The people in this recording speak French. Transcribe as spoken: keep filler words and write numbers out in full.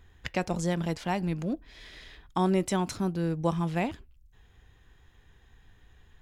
quatorzième red flag, mais bon. On était en train de boire un verre.